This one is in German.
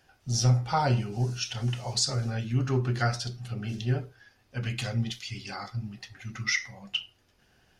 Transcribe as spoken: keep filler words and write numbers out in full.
Sampaio stammt aus einer Judo-begeisterten Familie, er begann mit vier Jahren mit dem Judosport.